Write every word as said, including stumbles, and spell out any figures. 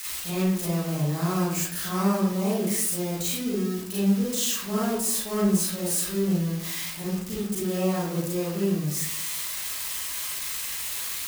And there were large calm lakes there too, in which white swans were swimming and beat the air with their wings.